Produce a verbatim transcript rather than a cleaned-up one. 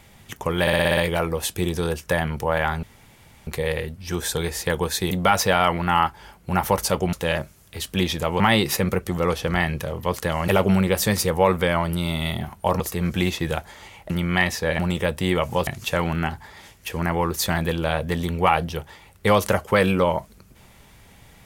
il collega allo spirito del tempo, è anche giusto che sia così, di base a una, una forza comune esplicita, ormai sempre più velocemente, a volte ogni, la comunicazione si evolve ogni ormai implicita, ogni mese comunicativa, a volte c'è, un, c'è un'evoluzione del, del linguaggio, e oltre a quello